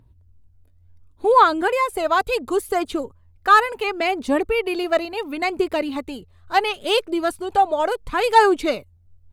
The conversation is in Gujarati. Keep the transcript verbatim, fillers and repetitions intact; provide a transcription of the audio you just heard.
હું આંગડિયા સેવાથી ગુસ્સે છું કારણ કે મેં ઝડપી ડિલિવરીની વિનંતી કરી હતી, અને એક દિવસનું તો મોડું થઈ ગયું છે!